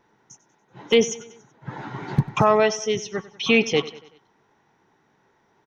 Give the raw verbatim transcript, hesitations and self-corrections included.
This prowess is reputed.